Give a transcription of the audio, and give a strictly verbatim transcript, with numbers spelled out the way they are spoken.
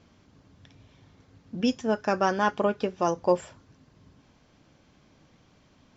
битва кабана против волков